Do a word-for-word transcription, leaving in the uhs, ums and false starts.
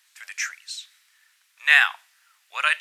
through the trees. Now, what I